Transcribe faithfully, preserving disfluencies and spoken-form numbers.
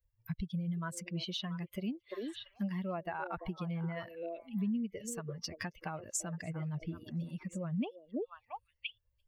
අපි ගෙනෙන මාසික විශේෂාංග අතරින් අඟහරුවාදා අපි ගෙනෙන විනිවිද සමාජ කතිකාවල සමගයි දැන් අපි මේ එකතු වන්නේ.